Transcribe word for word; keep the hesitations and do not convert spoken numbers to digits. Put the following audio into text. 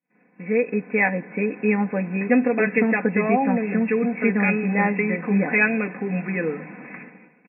J'ai été arrêté et envoyé au centre de détention situé dans le village de Villa.